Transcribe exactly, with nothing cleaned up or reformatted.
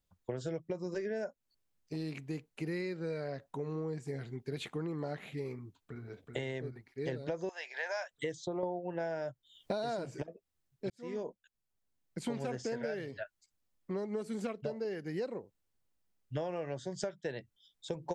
¿Conoces los platos de greda? Eh, de Creda, ¿cómo es? Interacción con una imagen, pl- Eh, plato de el Creda. plato de greda es solo una, es Ah, un es, plato es un, vacío es un como de sartén de, cerámica. no, no es un sartén No, de, de hierro. no, no, no son sartenes, son